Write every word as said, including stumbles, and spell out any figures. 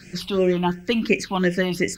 the story, and I think it's one of those that's